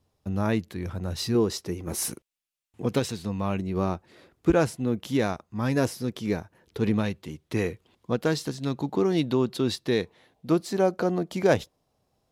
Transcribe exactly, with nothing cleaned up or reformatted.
ないという話をしています。私たちの周りにはプラスの木やマイナスの木が取り巻いていて、私たちの心に同調してどちらかの木が